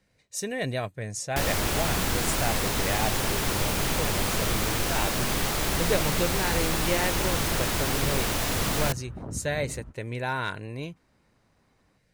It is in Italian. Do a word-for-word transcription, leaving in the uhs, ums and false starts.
Se noi andiamo a pensare a quando è stato creato l'economia, come è stato inventato, dobbiamo tornare indietro rispetto a noi quasi sei sette mila anni